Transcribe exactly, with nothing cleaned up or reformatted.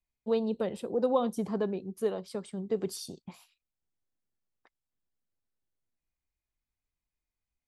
维尼本身，我都忘记他的名字了，小熊，对不起。